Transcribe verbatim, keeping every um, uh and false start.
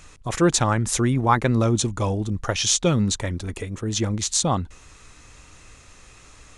After a time, three wagon loads of gold and precious stones came to the king for his youngest son.